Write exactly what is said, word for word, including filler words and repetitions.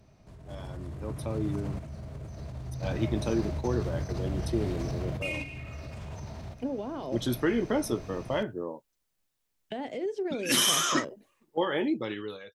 Um, he'll tell you, uh, he can tell you the quarterback of any team in the N F L. Oh, wow. Which is pretty impressive for a five-year-old. That is really impressive. Or anybody, really. I